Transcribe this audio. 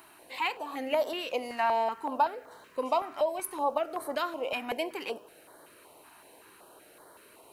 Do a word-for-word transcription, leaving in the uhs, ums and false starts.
حاجه هنلاقي الكومباوند كومباوند او ويست هو برده في ظهر مدينه